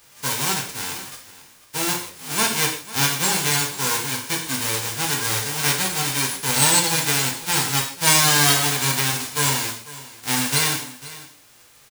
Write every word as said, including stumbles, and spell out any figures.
for a lot of time. Well, what if I'm going down for, you know, fifty days, one hundred days, and what I don't want to do is go all the way down. It's not how far I want to go down the slowly. And then